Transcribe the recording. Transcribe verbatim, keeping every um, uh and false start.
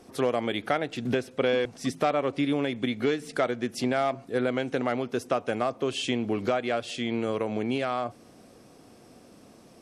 americane, ci despre sistarea rotirii unei brigăzi care deținea elemente în mai multe state NATO și în Bulgaria și în România.